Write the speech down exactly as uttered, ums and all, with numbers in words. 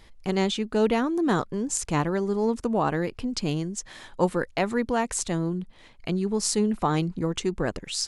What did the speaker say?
And as you go down the mountain, scatter a little of the water it contains over every black stone, and you will soon find your two brothers.